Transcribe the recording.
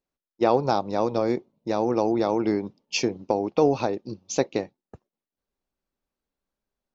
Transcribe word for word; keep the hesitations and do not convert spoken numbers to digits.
有男有女，有老有嫩，全部都係唔識嘅